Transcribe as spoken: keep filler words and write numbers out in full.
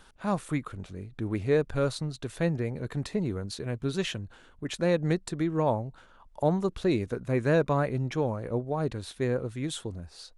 How frequently do we hear persons defending a continuance in a position which they admit to be wrong, on the plea that they thereby enjoy a wider sphere of usefulness?